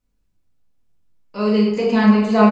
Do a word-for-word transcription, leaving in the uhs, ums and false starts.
Öylelikle kendine güzel